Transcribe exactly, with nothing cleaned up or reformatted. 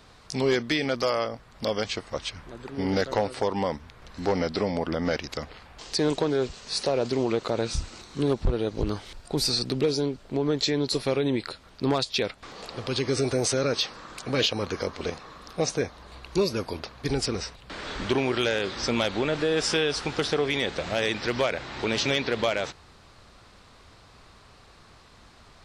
Nu e bine, dar nu avem ce face. Ne conformăm. Bune, drumurile merită. Ținând cont de starea drumurilor, care nu e o părere bună. Cum să se dubleze în moment ce ei nu-ți oferă nimic? Numai îți cer. După ce că suntem săraci, băi, și amar de capule. Asta e. Nu-s de acord, bineînțeles. Drumurile sunt mai bune de se scumpește rovineta. Aia e întrebarea. Pune și noi întrebarea asta.